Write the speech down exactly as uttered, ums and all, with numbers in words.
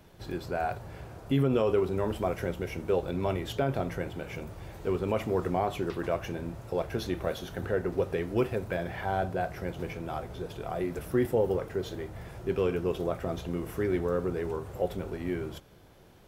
is that even though there was an enormous amount of transmission built and money spent on transmission, there was a much more demonstrative reduction in electricity prices compared to what they would have been had that transmission not existed, that is the free flow of electricity, the ability of those electrons to move freely wherever they were ultimately used.